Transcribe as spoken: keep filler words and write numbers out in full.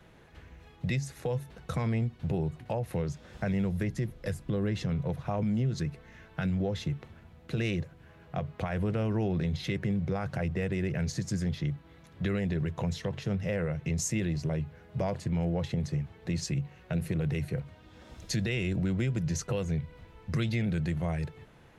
This forthcoming book offers an innovative exploration of how music and worship played a pivotal role in shaping Black identity and citizenship during the Reconstruction era in cities like Baltimore, Washington, D C, and Philadelphia. Today, we will be discussing Bridging the Divide,